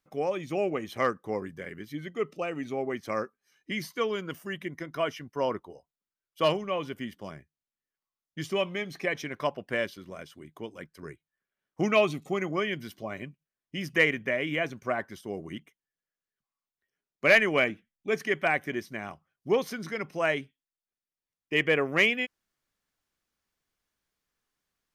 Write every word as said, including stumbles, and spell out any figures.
call. He's always hurt, Corey Davis. He's a good player. He's always hurt. He's still in the freaking concussion protocol. So who knows if he's playing. You saw Mims catching a couple passes last week, caught like three. Who knows if Quinnen Williams is playing. He's day-to-day. He hasn't practiced all week. But anyway, let's get back to this now. Wilson's going to play. They better rein it